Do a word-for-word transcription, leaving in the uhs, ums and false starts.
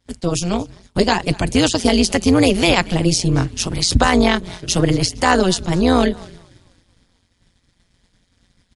¿no? Oiga, el Partido Socialista tiene una idea clarísima sobre España, sobre el Estado español.